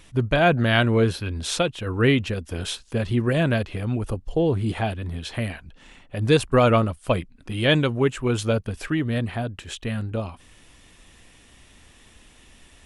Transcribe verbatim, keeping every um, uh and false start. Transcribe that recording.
The bad man was in such a rage at this that he ran at him with a pole he had in his hand, and this brought on a fight, the end of which was that the three men had to stand off.